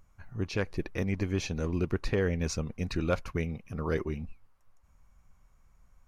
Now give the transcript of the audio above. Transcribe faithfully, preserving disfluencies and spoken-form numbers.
rejected any division of libertarianism into left-wing and right-wing.